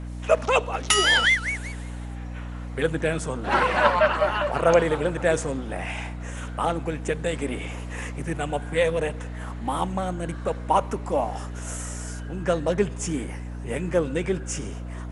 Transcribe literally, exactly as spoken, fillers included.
விழுந்துட்டேன்னு சொல்ல, வர்ற வழியில் விழுந்துட்டேன்னு சொல்ல. நானுக்குள் சென்னைகிரி, இது நம்ம ஃபேவரட். மாமா நடிப்பை பார்த்துக்கோ. உங்கள் மகிழ்ச்சி எங்கள் நிகழ்ச்சி.